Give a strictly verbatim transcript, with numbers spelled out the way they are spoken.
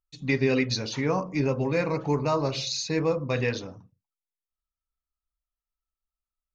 d'idealització i de voler recordar la seva bellesa.